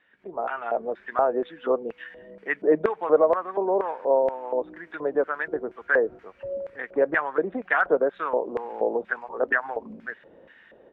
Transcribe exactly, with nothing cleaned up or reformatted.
settimana, una settimana, dieci giorni, e, e dopo aver lavorato con loro ho scritto immediatamente questo testo eh, che abbiamo verificato e adesso lo, lo stiamo, l'abbiamo messo